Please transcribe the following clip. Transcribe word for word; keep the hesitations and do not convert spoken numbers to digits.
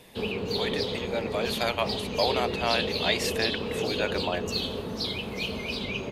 Heute pilgern Wallfahrer aus Baunatal, dem Eichsfeld und Fulda gemeinsam.